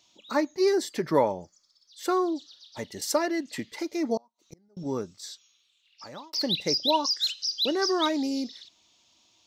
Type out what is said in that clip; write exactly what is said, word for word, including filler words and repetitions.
ideas to draw, so I decided to take a walk in the woods. I often take walks whenever I need